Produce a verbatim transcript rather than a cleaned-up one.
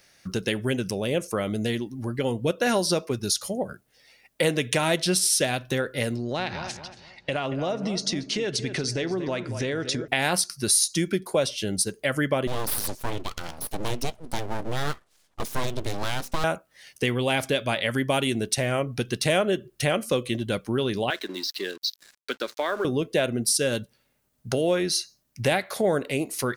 that they rented the land from, and they were going, what the hell's up with this corn? And the guy just sat there and laughed. And I and love I these two kids, kids because they were they like were there like to ask the stupid questions that everybody else was afraid to ask. And they didn't, they were not afraid to be laughed at. They were laughed at by everybody in the town, but the town town folk ended up really liking these kids. But the farmer looked at them and said, boys, that corn ain't for